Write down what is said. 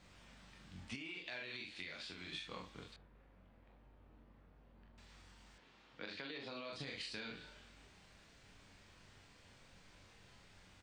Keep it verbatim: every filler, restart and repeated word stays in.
Det är det viktigaste budskapet. Jag ska läsa några texter.